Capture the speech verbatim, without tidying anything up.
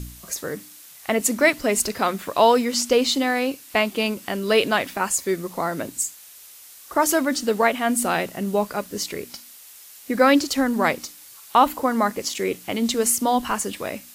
Oxford, and it's a great place to come for all your stationery, banking, and late-night fast food requirements. Cross over to the right-hand side and walk up the street. You're going to turn right, off Cornmarket Street and into a small passageway.